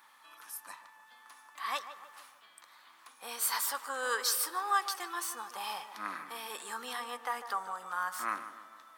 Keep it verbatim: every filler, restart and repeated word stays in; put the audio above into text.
ですね。はい、えー、早速質問が来てますので、うんえー、読み上げたいと思います。うん